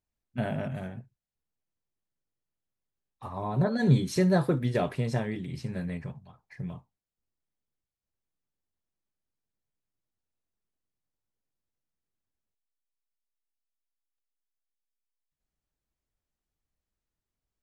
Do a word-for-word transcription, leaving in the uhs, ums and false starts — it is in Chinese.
嗯嗯嗯。哦，那那你现在会比较偏向于理性的那种吗？是吗？